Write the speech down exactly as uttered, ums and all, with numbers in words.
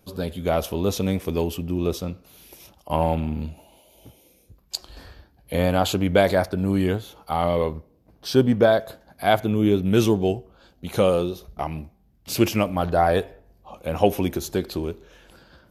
Thank you guys for listening, for those who do listen. Um, and I should be back after New Year's. I should be back after New Year's miserable because I'm switching up my diet and hopefully could stick to it.